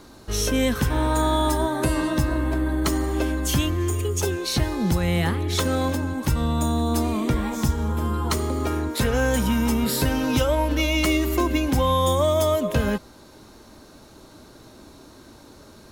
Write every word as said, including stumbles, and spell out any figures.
邂逅，倾听今生为爱守候，这一生有你抚平我的。